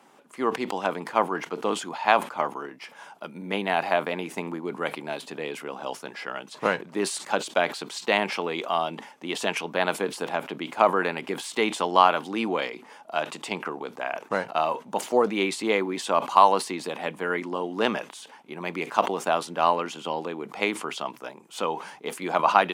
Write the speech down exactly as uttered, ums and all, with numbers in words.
fewer people having coverage, but those who have coverage uh, may not have anything we would recognize today as real health insurance. Right. This cuts back substantially on the essential benefits that have to be covered, and it gives states a lot of leeway uh, to tinker with that. Right. Uh, before the A C A, we saw policies that had very low limits. You know, maybe a couple of thousand dollars is all they would pay for something. So if you have a high